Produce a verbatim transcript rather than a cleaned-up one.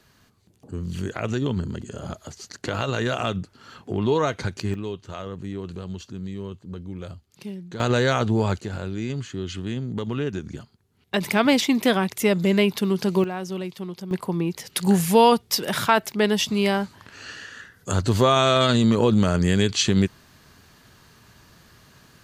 ועד היום הם, קהל היעד הוא לא רק הקהילות הערביות והמוסלמיות בגולה. כן. קהל היעד הוא הקהלים שיושבים במולדת גם. עד כמה יש אינטראקציה בין העיתונות הגולה הזו לעיתונות המקומית? תגובות אחת בין השנייה? התופעה היא מאוד מעניינת,